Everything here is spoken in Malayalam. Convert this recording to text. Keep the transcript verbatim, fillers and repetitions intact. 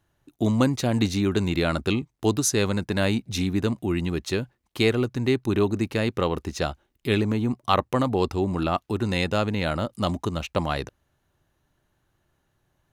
ഉമ്മൻചാണ്ടിജിയുടെ നിര്യാണത്തിൽ പൊതുസേവനത്തിനായി ജീവിതം ഉഴിഞ്ഞുവച്ച് കേരളത്തിന്റെ പുരോഗതിക്കായി പ്രവർത്തിച്ച എളിമയും അർപ്പണബോധവുമുള്ള ഒരു നേതാവിനെയാണ് നമുക്ക് നഷ്ടമായത്.